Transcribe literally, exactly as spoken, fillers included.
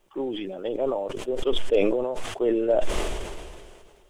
inclusi la Lega Nord, sostengono quel